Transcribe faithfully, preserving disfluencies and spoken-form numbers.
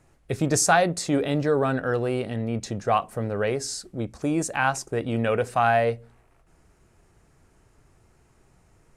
If you decide to end your run early and need to drop from the race, we please ask that you notify